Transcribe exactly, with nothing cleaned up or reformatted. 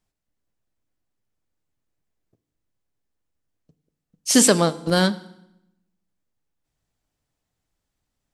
是什么呢？